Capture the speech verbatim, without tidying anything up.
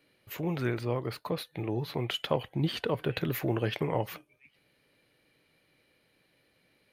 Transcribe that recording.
Telefonseelsorge ist kostenlos und taucht nicht auf der Telefonrechnung auf.